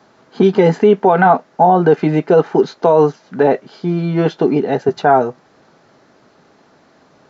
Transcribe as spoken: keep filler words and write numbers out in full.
He can still point out all the physical food stalls that he used to eat as a child.